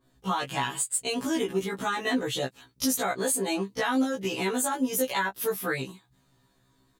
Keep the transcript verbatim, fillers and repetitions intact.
Podcasts included with your Prime membership. To start listening, download the Amazon Music app for free.